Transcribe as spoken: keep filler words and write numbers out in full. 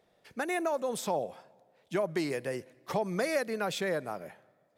Men en av dem sa, jag ber dig, kom med dina tjänare